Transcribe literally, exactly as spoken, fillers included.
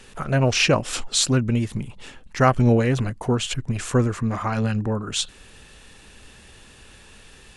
A continental shelf slid beneath me, dropping away as my course took me further from the highland borders.